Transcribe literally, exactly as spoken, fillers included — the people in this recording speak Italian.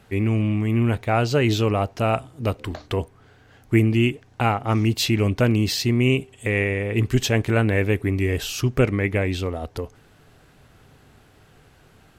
in, un, in una casa isolata da tutto, quindi ha amici lontanissimi e in più c'è anche la neve, quindi è super mega isolato.